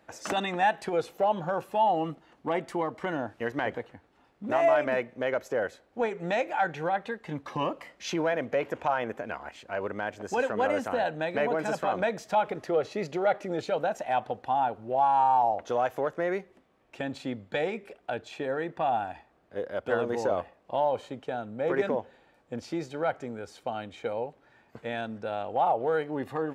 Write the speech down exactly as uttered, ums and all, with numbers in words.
sending that to us from her phone right to our printer. Here's Meg. Meg. Not my Meg. Meg upstairs. Wait, Meg, our director, can cook? She went and baked a pie in the. No, I, I would imagine this what, is from What is time. that, Meg? Meg, what when's kind this of from? Meg's talking to us. She's directing the show. That's apple pie. Wow. July fourth, maybe? Can she bake a cherry pie? Uh, apparently so. Oh, she can. Megan, pretty cool. And she's directing this fine show. And uh, wow, we're, we've heard